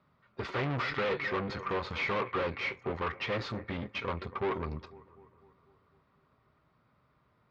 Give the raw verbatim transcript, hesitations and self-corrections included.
The final stretch runs across a short bridge over Chesil Beach onto Portland.